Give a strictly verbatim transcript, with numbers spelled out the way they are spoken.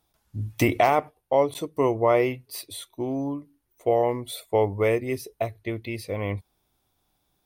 The app also provides school forms for various activities and information.